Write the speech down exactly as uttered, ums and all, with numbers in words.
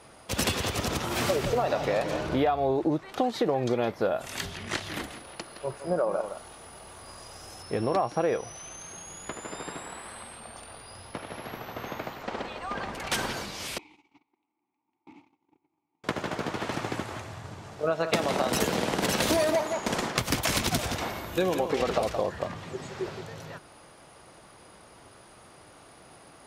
いちまいだけ？いやもううっとうしいロングのやつ。詰めろ俺。いや野良あされよ。紫山さん全部持ってかれた。あったあった。